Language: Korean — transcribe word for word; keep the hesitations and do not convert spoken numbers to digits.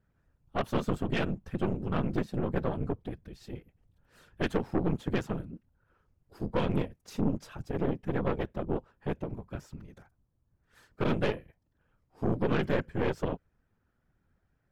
앞서서 소개한 태종문왕제실록에도 언급됐듯이 애초 후금 측에서는 국왕의 친자제를 데려가겠다고 했던 것 같습니다. 그런데 후금을 대표해서